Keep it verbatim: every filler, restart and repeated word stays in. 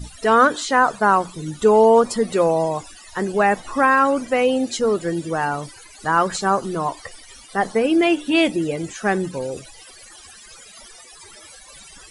Dance shalt thou from door to door, and where proud vain children dwell, thou shalt knock, that they may hear thee and tremble.